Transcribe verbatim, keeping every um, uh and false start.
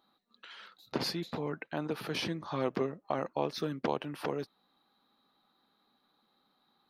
The seaport and the fishing harbour are also important for its